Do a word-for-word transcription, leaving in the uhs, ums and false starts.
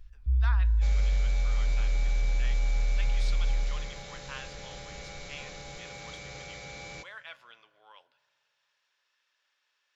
that is going to do it for our time together today. Thank you so much for joining me for it, as always, and may the Force be with you wherever in the world